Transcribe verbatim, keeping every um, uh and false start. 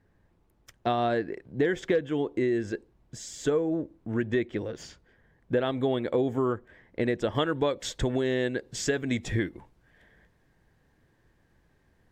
Uh, their schedule is so ridiculous that I'm going over, and it's one hundred bucks to win seventy-two.